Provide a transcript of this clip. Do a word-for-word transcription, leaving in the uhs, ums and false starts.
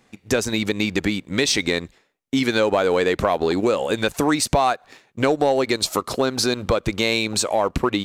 doesn't even need to beat Michigan, even though, by the way, they probably will. In the three spot, no mulligans for Clemson, but the games are pretty